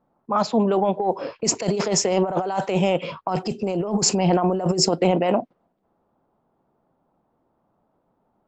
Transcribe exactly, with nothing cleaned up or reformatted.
معصوم لوگوں کو اس طریقے سے ورغلاتے ہیں اور کتنے لوگ اس میں ہے نا ملوث ہوتے ہیں بہنوں.